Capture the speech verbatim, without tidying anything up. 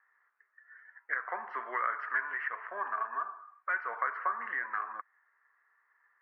Er kommt sowohl als männlicher Vorname als auch als Familienname.